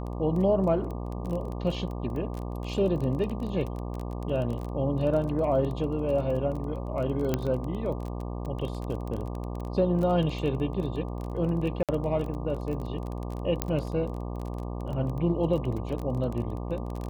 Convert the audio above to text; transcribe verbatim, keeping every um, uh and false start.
O normal taşıt gibi şeridinde gidecek. Yani onun herhangi bir ayrıcalığı veya herhangi bir ayrı bir özelliği yok motosikletlerin. Seninle aynı şeride girecek. Önündeki araba hareket ederse edecek. Etmezse hani dur o da duracak onunla birlikte.